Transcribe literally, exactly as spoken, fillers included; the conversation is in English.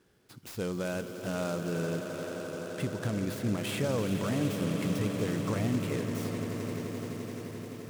so that uh, the people coming to see my show in Branson can take their grandkids.